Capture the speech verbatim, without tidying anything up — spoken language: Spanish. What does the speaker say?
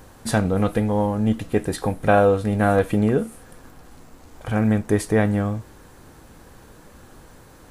No tengo ni tiquetes comprados ni nada definido. Realmente este año